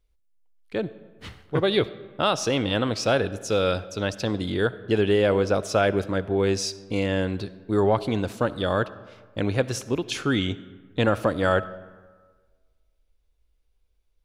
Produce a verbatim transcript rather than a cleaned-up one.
Good. What about you? Ah, same, man. I'm excited. It's a, it's a nice time of the year. The other day I was outside with my boys and we were walking in the front yard and we have this little tree in our front yard